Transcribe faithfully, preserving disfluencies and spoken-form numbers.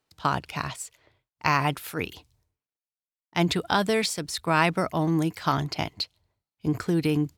podcasts ad-free, and to other subscriber-only content, including